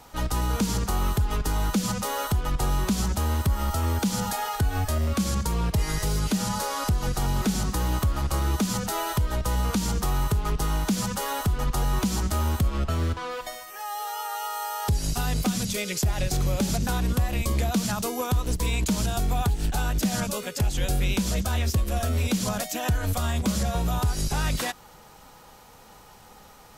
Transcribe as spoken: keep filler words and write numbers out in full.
Changing status quo, but not in letting go. Now the world is being torn apart. A terrible catastrophe, played by a symphony. What a terrifying work of art. I can't